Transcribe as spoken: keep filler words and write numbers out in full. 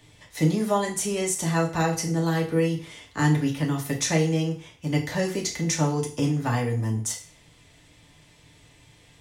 For new volunteers to help out in the library, and we can offer training in a COVID-controlled environment.